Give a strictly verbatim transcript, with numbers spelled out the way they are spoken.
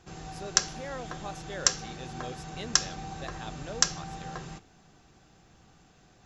So the care of posterity is most in them that have no posterity.